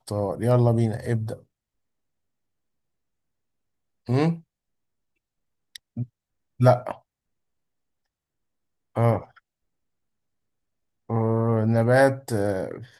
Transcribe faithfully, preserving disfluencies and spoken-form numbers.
طب يلا بينا ابدأ. مم؟ لا. اه. آه، نبات. آه،